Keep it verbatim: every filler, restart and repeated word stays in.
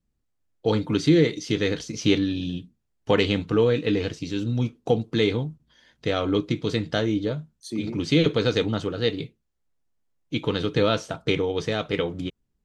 O inclusive si el ejercicio, si el, por ejemplo, el, el ejercicio es muy complejo, te hablo tipo sentadilla, Sí. inclusive puedes hacer una sola serie y con eso te basta, pero, o sea, pero bien.